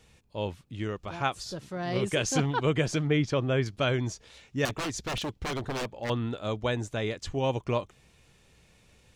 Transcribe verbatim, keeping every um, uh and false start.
of Europe. Perhaps That's the phrase. we'll get some we'll get some meat on those bones. Yeah, great special programme coming up on uh, Wednesday at twelve o'clock.